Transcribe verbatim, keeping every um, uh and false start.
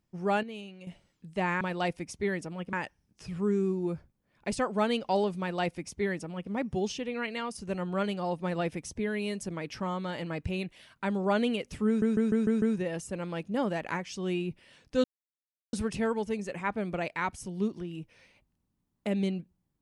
running that my life experience. I'm like, at through, I start running all of my life experience. I'm like, am I bullshitting right now? So then I'm running all of my life experience and my trauma and my pain. I'm running it through, through, through, through this. And I'm like, no, that actually, those, those were terrible things that happened, but I absolutely am in